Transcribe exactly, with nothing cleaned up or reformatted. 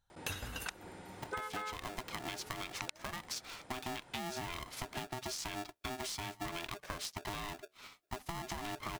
making it easier for people to send and receive money across the globe. Before joining PayPal,